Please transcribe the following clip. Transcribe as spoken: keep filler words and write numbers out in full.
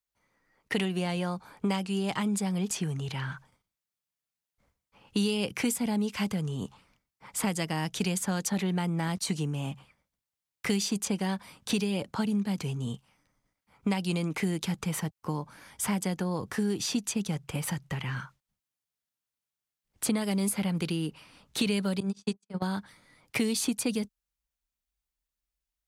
그를 위하여 나귀의 안장을 지으니라. 이에 그 사람이 가더니 사자가 길에서 저를 만나 죽임에 그 시체가 길에 버린 바 되니 나귀는 그 곁에 섰고 사자도 그 시체 곁에 섰더라. 지나가는 사람들이 길에 버린 시체와 그 시체 곁에